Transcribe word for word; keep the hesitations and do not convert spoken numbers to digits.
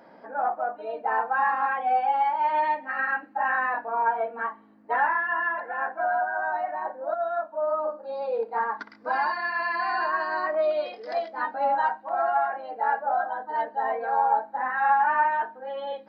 Пидавали нам с тобой мать, дорогой разлуку придавали. Слышно было в поле, да голос раздается, слышно.